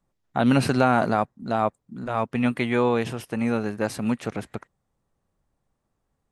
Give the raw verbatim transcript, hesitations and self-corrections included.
Al menos es la, la, la, la opinión que yo he sostenido desde hace mucho respecto.